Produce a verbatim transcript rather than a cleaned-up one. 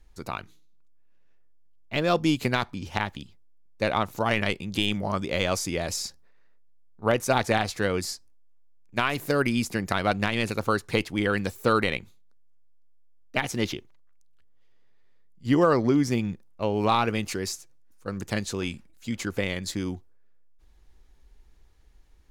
the time. M L B cannot be happy that on Friday night in Game One of the A L C S, Red Sox Astros, nine thirty Eastern time, about nine minutes after the first pitch, we are in the third inning. That's an issue. You are losing a lot of interest from potentially future fans who